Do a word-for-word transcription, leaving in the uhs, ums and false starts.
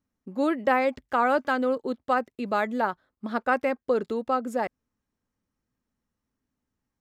Good diet काळो तांदूळ उत्पाद इबाडला, म्हाका तें परतुवपाक जाय.